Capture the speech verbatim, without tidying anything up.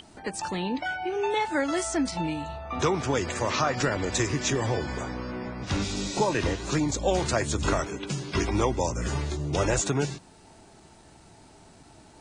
It's cleaned. You never listen to me. Don't wait for Hydrama to hit your home. Qualinet cleans all types of carpet with no bother. One estimate,